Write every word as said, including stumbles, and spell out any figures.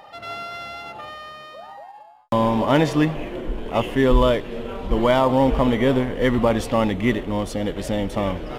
Um, honestly, I feel like the way our room come together, everybody's starting to get it, you know what I'm saying, at the same time.